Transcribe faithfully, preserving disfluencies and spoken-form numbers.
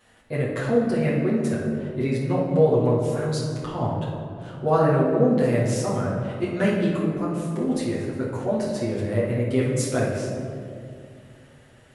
In a cold day in winter, it is not more than one thousandth part, while in a warm day in summer, it may equal one fortieth of the quantity of air in a given space.